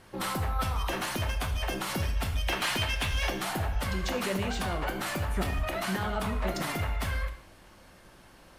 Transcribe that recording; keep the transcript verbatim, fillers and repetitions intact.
D J Ganesh Rao from Nagapattinam.